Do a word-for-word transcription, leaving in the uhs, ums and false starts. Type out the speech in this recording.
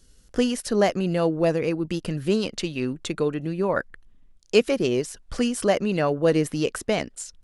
Please to let me know whether it would be convenient to you to go to New York. If it is, please let me know what is the expense.